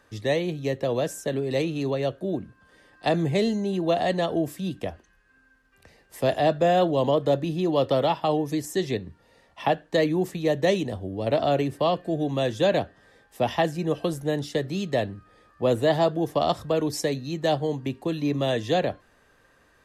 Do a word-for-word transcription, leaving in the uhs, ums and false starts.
رجليه يتوسل إليه ويقول: أمهلني وأنا أوفيك. فأبى ومضى به وطرحه في السجن حتى يوفي دينه. ورأى رفاقه ما جرى فحزنوا حزنا شديدا، وذهبوا فأخبروا سيدهم بكل ما جرى.